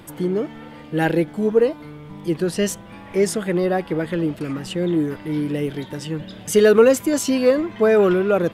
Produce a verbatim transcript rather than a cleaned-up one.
intestino, la recubre y entonces eso genera que baje la inflamación y, y la irritación. Si las molestias siguen, puede volverlo a retomar.